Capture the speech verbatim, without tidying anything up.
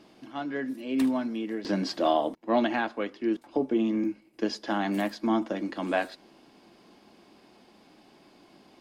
one hundred eighty-one meters installed. We're only halfway through, hoping this time next month I can come back.